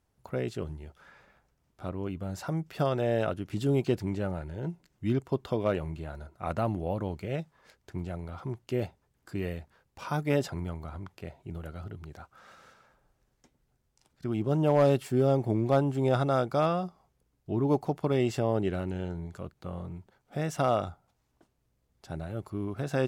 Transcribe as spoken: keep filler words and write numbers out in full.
Crazy on You. 바로 이번 삼 편에 아주 비중 있게 등장하는 윌 포터가 연기하는 아담 워록의 등장과 함께 그의 파괴 장면과 함께 이 노래가 흐릅니다. 그리고 이번 영화의 주요한 공간 중에 하나가 오르고 코퍼레이션이라는 그 어떤 회사잖아요. 그 회사의